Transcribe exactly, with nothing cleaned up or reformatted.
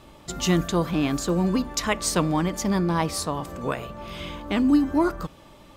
Gentle hand, so when we touch someone, it's in a nice, soft way. And we work